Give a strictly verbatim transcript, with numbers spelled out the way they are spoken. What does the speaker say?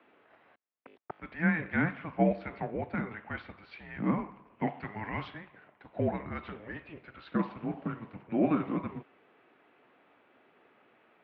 The D A engaged with Vaal Central Water and requested the C E O, Doctor Murusi, to call an urgent meeting to discuss the not payment of Nole and other